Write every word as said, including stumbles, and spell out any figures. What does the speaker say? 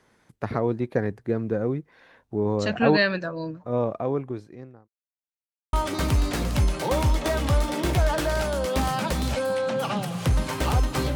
التحول دي كانت جامدة قوي. شكله وأول جامد عموما. اه أول جزئين